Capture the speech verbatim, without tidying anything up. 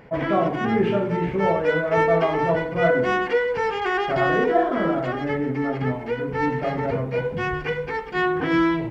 Então, comissão visual era para lançar o plano. Sabe, não, não, não, não,